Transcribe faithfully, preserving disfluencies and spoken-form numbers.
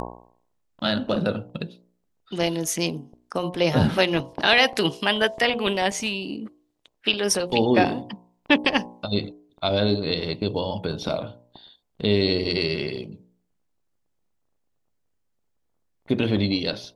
Bueno, puede ser, pues. Bueno, sí, compleja. Bueno, ahora tú, mándate alguna así filosófica. Uy, ay, a ver, eh, qué podemos pensar. Eh, ¿qué preferirías?